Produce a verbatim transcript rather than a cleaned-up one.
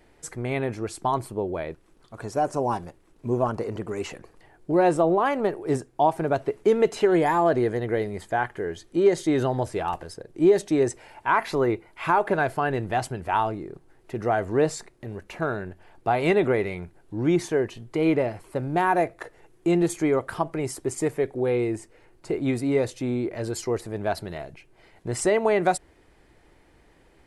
manage responsible way. Okay, so that's alignment. Move on to integration. Whereas alignment is often about the immateriality of integrating these factors, E S G is almost the opposite. E S G is actually, how can I find investment value to drive risk and return by integrating research, data, thematic, industry or company-specific ways to use E S G as a source of investment edge. In the same way investors